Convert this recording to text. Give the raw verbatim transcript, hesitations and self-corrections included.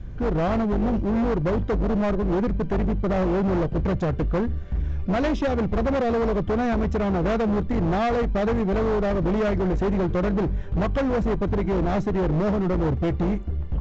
ராணுவமும் உள்ளூர் பௌத்த குருமார்களும் எதிர்ப்பு தெரிவிப்பதாக எழுந்துள்ள குற்றச்சாட்டுகள். மலேசியாவில் பிரதமர் அலுவலக துணை அமைச்சரான வேதமூர்த்தி நாளை பதவி விலகுவதாக வெளியாகியுள்ள செய்திகள் தொடர்பில் மக்கள் ஓசை பத்திரிகையின் ஆசிரியர் மோகனுடன் ஒரு பேட்டி.